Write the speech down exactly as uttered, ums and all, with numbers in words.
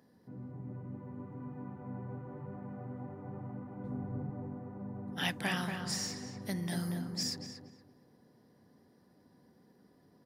eyebrows and nose,